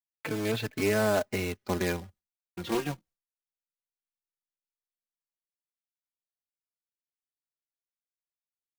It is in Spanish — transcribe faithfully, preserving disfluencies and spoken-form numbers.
Que el mío sería eh, Toledo. ¿El suyo?